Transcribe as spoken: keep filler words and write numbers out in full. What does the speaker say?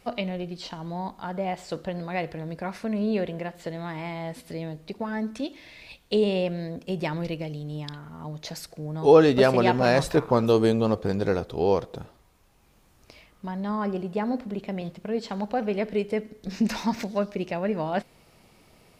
e noi gli diciamo adesso prendo, magari prendo il microfono io, ringrazio le maestre, tutti quanti e, e diamo i regalini a, a ciascuno. O li diamo alle maestre quando vengono a prendere la torta. Ma no, glieli diamo pubblicamente, però diciamo poi ve li aprite dopo, poi per i cavoli vostri.